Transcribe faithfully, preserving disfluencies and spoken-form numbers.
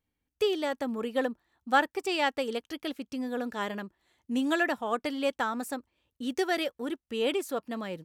വൃത്തിയില്ലാത്ത മുറികളും വർക്ക് ചെയ്യാത്ത ഇലക്ട്രിക്കൽ ഫിറ്റിംഗുകളും കാരണം നിങ്ങളുടെ ഹോട്ടലിലെ താമസം ഇതുവരെ ഒരു പേടിസ്വപ്നമായിരുന്നു.